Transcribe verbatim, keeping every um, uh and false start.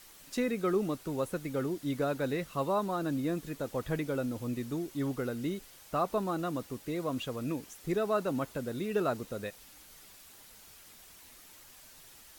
ಕಚೇರಿಗಳು ಮತ್ತು ವಸತಿಗಳು ಈಗಾಗಲೇ ಹವಾಮಾನ ನಿಯಂತ್ರಿತ ಕೊಠಡಿಗಳನ್ನು ಹೊಂದಿದ್ದು, ಇವುಗಳಲ್ಲಿ ತಾಪಮಾನ ಮತ್ತು ತೇವಾಂಶವನ್ನು ಸ್ಥಿರವಾದ ಮಟ್ಟದಲ್ಲಿ ಇಡಲಾಗುತ್ತದೆ.